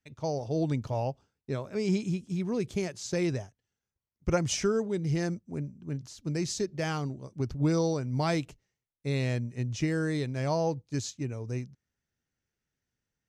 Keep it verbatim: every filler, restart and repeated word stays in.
call a holding call. You know, I mean, he he he really can't say that. But I'm sure when him when when when they sit down with Will and Mike and and Jerry and they all just, you know, they